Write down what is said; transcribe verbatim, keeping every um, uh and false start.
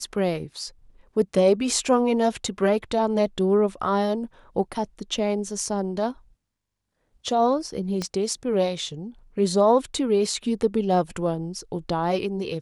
Braves. Would they be strong enough to break down that door of iron or cut the chains asunder? Charles, in his desperation, resolved to rescue the beloved ones or die in the